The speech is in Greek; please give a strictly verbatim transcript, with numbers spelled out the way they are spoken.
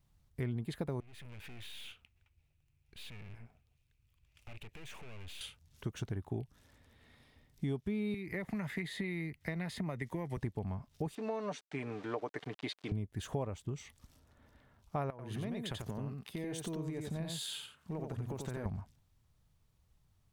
ελληνικής καταγωγής συγγραφείς σε αρκετές χώρες του εξωτερικού, οι οποίοι έχουν αφήσει ένα σημαντικό αποτύπωμα, όχι μόνο στην λογοτεχνική σκηνή της χώρας τους, αλλά ορισμένοι εξ αυτών και στο διεθνές λογοτεχνικό στερέωμα.